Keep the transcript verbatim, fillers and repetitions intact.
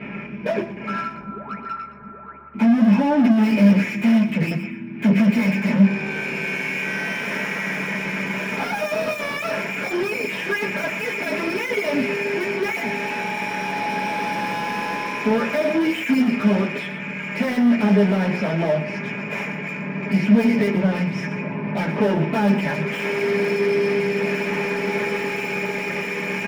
I would hold my eggs tightly to protect them. These shrimp are killed by the millions with nets. For every shrimp caught, ten other lives are lost. These wasted lives are called bycatch.